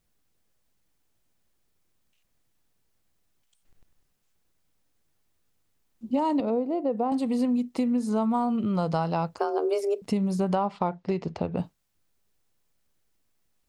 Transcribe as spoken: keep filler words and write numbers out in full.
Yani öyle de bence bizim gittiğimiz zamanla da alakalı. Biz gittiğimizde daha farklıydı tabii.